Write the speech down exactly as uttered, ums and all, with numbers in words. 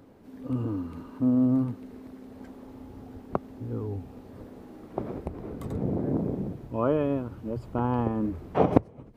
Mm-hmm. Yo. Oh yeah, that's fine.